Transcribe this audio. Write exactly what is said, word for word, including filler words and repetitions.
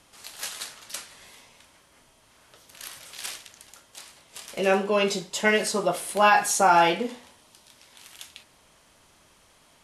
And I'm going to turn it so the flat side